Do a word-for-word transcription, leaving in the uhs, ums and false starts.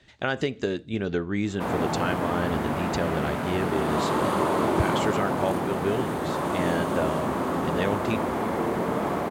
And I think that, you know, the reason for the timeline and the detail that I give is pastors aren't called to build buildings, and um, and they don't teach